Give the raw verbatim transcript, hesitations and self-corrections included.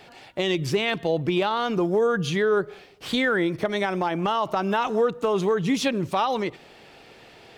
an example beyond the words you're hearing coming out of my mouth. I'm not worth those words. You shouldn't follow me.